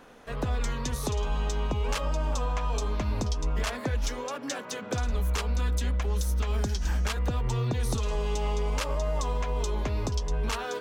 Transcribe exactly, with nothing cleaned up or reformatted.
Это унисон. Я хочу обнять тебя, но в комнате пустой. Это был не сон.